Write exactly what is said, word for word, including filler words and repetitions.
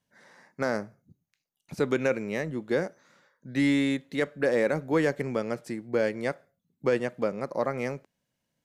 Nah, sebenarnya juga di tiap daerah gue yakin banget sih banyak banyak banget orang yang